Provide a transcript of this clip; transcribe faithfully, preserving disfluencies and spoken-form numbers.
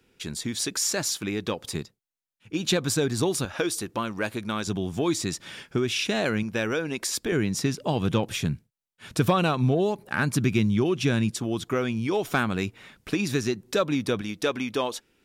who've successfully adopted. Each episode is also hosted by recognizable voices who are sharing their own experiences of adoption. To find out more and to begin your journey towards growing your family, please visit w w w dot